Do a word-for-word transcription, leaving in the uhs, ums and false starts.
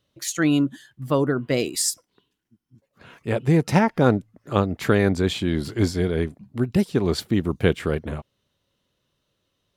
extreme voter base. Yeah, the attack on, on trans issues is at a ridiculous fever pitch right now.